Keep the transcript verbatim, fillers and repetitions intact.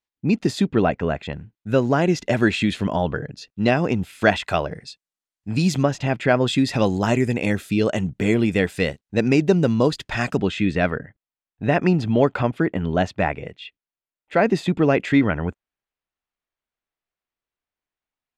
Meet the Superlight Collection, the lightest ever shoes from Allbirds, now in fresh colors. These must-have travel shoes have a lighter-than-air feel and barely-there fit that made them the most packable shoes ever. That means more comfort and less baggage. Try the Superlight Tree Runner with